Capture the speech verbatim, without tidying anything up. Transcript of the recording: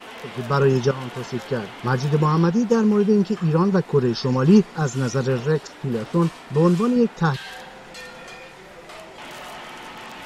برای جهان توصیف کرد. مجید محمدی در مورد اینکه ایران و کره شمالی از نظر رکس تیلرسون به عنوان یک تهدید